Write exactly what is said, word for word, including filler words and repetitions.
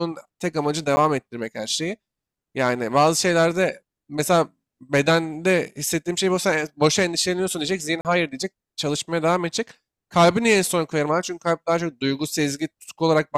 Bunun tek amacı devam ettirmek her şeyi. Yani bazı şeylerde mesela bedende hissettiğim şey boşa, boşa endişeleniyorsun diyecek. Zihin hayır diyecek. Çalışmaya devam edecek. Kalbi niye en son koyarım abi? Çünkü kalp daha çok duygu, sezgi, tutku olarak